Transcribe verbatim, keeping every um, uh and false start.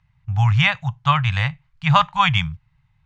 বুঢ়ীয়ে উত্তৰ দিলে, কিহত কৈ দিম?